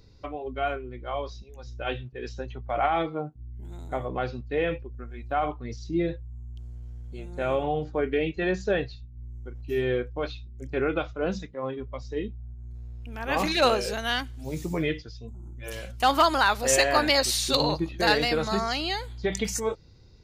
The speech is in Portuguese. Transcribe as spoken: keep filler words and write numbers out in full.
um lugar legal, assim, uma cidade interessante, eu parava, hum. ficava mais um tempo, aproveitava, conhecia. Então hum. foi bem interessante, porque, poxa, o interior da França, que é onde eu passei, maravilhoso, nossa, é né? Muito bonito, assim. É, então vamos lá, você é, começou da Alemanha. O que que você...